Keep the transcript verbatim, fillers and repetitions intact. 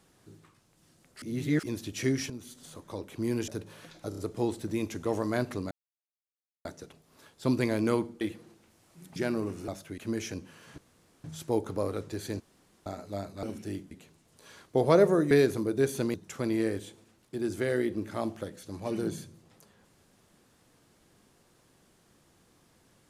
Institutions, so-called community, as opposed to the intergovernmental method. Something I note the General of the last week Commission spoke about at this in uh, of the week. But whatever it is, and by this I mean twenty-eight, it is varied and complex. And while there's